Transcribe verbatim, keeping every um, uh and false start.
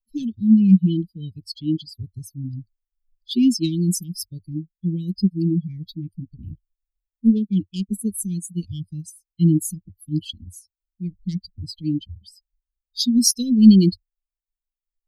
I've had only a handful of exchanges with this woman. She is young and soft-spoken, a relatively new hire to my company. We work on opposite sides of the office and in separate functions. We are practically strangers. She was still leaning into